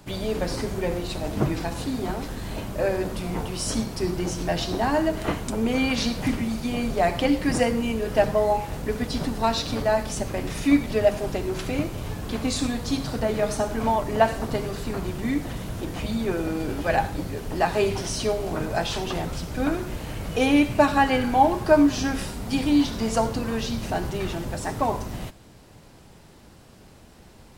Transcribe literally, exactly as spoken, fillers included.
Parce que vous l'avez sur la bibliographie hein, euh, du, du site des Imaginales, mais j'ai publié il y a quelques années notamment le petit ouvrage qui est là, qui s'appelle Fugue de La Fontaine aux Fées, qui était sous le titre d'ailleurs simplement La Fontaine aux Fées au début, et puis euh, voilà, la réédition euh, a changé un petit peu. Et parallèlement, comme je dirige des anthologies, enfin des, j'en ai pas cinquante,